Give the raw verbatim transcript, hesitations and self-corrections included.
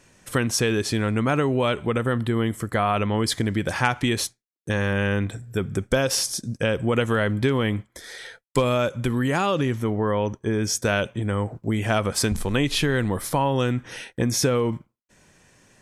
friends say this, you know, no matter what, whatever I'm doing for God, I'm always going to be the happiest and the the best at whatever I'm doing. But the reality of the world is that, you know, we have a sinful nature and we're fallen. And so